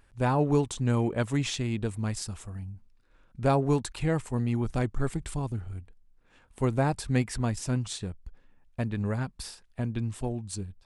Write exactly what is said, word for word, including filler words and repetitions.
Thou wilt know every shade of my suffering. Thou wilt care for me with thy perfect fatherhood, for that makes my sonship, and enwraps and enfolds it.